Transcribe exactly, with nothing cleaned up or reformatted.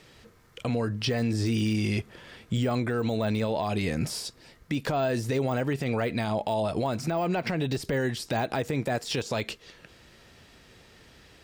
a more Gen Z, younger millennial audience, because they want everything right now all at once. Now, I'm not trying to disparage that. I think that's just like